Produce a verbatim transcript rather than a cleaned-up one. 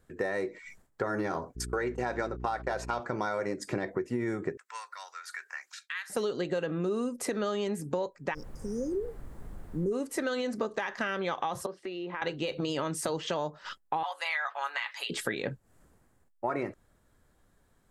today. Darnell, it's great to have you on the podcast. How can my audience connect with you, get the book, all those good things? Absolutely. Go to move to millions book dot com. move to millions book dot com. You'll also see how to get me on social, all there on that page for you. Audience,